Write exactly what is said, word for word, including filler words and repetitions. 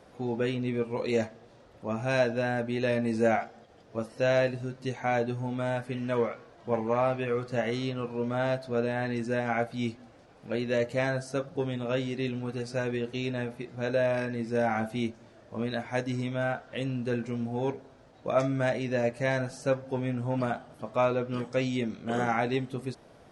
كوبين بالرؤية، وهذا بلا نزاع. والثالث اتحادهما في النوع، والرابع تعيين الرماة ولا نزاع فيه. وإذا كان السبق من غير المتسابقين فلا نزاع فيه ومن أحدهما عند الجمهور. وأما إذا كان السبق منهما فقال ابن القيم: ما علمت في